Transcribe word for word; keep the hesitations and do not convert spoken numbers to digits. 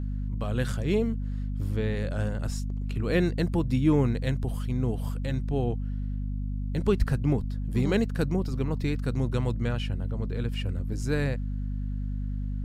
בעלי חיים, וכאילו אין, אין פה דיון, אין פה חינוך, אין פה, אין פה התקדמות. ואם אין התקדמות, אז גם לא תהיה התקדמות גם עוד מאה שנה, גם עוד אלף שנה. וזה...